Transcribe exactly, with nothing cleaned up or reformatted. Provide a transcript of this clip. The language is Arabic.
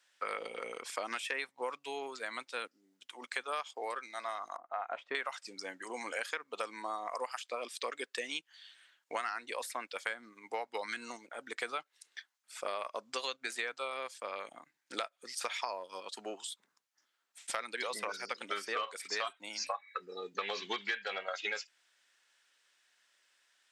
فانا شايف برضو زي ما انت بتقول كده حوار ان انا اشتري راحتي زي ما بيقولوا من الاخر، بدل ما اروح اشتغل في تارجت تاني وانا عندي اصلا تفاهم بعبع منه من قبل كده، فالضغط بزياده، فلا الصحه تبوظ فعلا. ده بيأثر على صحتك النفسيه والجسديه الاثنين. صح، ده مظبوط جدا. انا في ناس